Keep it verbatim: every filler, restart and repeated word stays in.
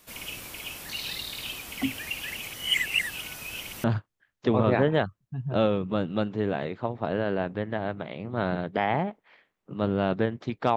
À, trùng Ồ hợp thế à? thế nhỉ. Ừ, mình mình thì lại không phải là làm bên đa mảng mà đá, mình là bên thi công.